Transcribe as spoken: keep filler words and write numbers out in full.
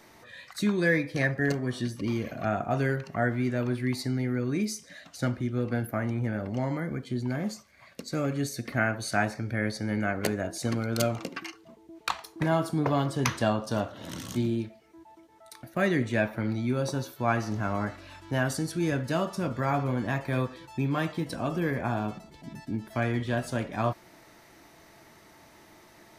To Larry Camper, which is the uh, other R V that was recently released. Some people have been finding him at Walmart, which is nice. So just a kind of a size comparison, they're not really that similar though. Now let's move on to Delta, the fighter jet from the U S S Eisenhower. Now since we have Delta, Bravo, and Echo, we might get to other uh, fighter jets like Alpha.